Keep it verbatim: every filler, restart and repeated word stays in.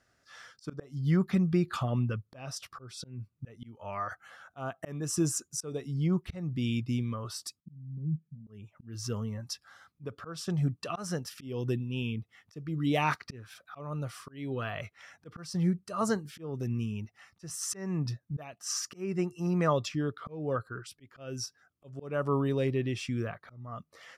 so that you can become the best person that you are. Uh, and this is so that you can be the most emotionally resilient, the person who doesn't feel the need to be reactive out on the freeway, the person who doesn't feel the need to send that scathing email to your coworkers because of whatever related issue that come up.